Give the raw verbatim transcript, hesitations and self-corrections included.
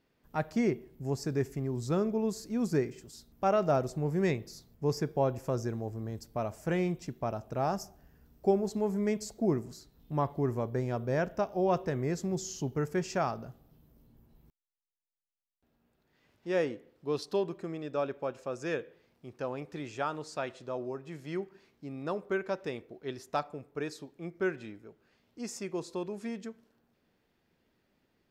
Aqui você define os ângulos e os eixos para dar os movimentos. Você pode fazer movimentos para frente e para trás, como os movimentos curvos, uma curva bem aberta ou até mesmo super fechada. E aí, gostou do que o Mini Dolly pode fazer? Então entre já no site da Worldview e não perca tempo, ele está com preço imperdível. E se gostou do vídeo,